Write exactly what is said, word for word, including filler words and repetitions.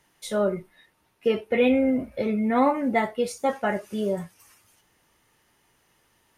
Sol, que pren el nom d'aquesta partida.